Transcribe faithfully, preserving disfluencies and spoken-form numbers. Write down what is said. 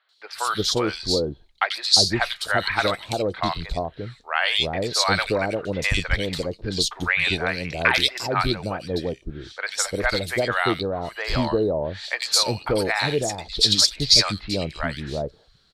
The first, the first was, was I just, I just have to figure out how do I keep, how do I keep him talking, right? right? And so I don't, so I don't want to pretend that I came up with this grand idea. I did not, I did not know what to do. But I said, I've got to figure out who they are. And so I would ask, and it's just like you see on T V, right?